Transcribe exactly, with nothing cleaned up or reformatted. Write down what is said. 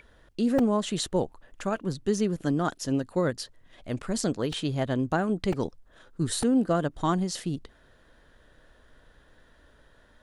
Even while she spoke, Trot was busy with the knots in the cords, and presently she had unbound Tiggle, who soon got upon his feet.